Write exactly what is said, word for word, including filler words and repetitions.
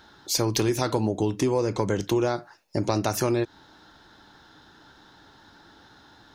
Se utiliza como cultivo de cobertura en plantaciones